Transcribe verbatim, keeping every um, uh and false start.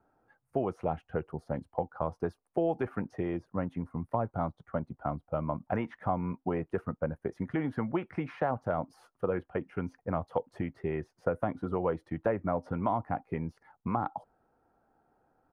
forward slash Total Saints podcast. There's four different tiers ranging from five pounds to twenty pounds per month, and each come with different benefits, including some weekly shout outs for those patrons in our top two tiers. So thanks as always to Dave Melton, Mark Atkins, Matt